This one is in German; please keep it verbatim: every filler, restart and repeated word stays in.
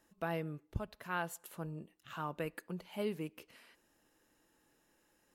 beim Podcast von Habeck und Hellwig.